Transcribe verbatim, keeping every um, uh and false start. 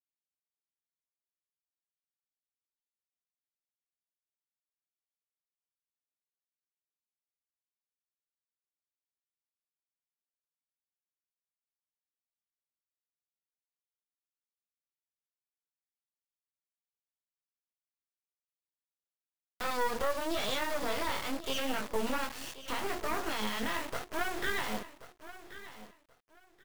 Tôi cũng vậy á, tôi nghĩ là ăn kiêng là cũng khá là tốt mà nó nó, nó rất là